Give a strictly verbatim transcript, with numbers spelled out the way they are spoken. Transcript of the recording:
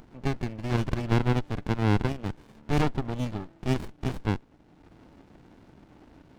detendría el reino uno de cercano del reino. Pero como digo, es esto.